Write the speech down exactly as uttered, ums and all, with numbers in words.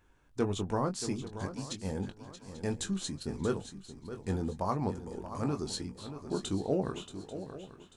There was a broad seat at each end and two seats in the middle, and in the bottom of the boat, under the seats, were two oars.